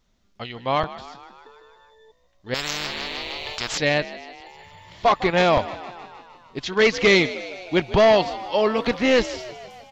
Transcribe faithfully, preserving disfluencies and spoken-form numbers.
Are you marked? Ready? Get set. Fucking hell. It's a race game with balls. Oh, look at this.